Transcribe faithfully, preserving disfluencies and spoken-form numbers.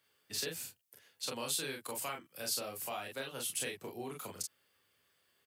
S F, som også går frem altså fra et valgresultat på otte komma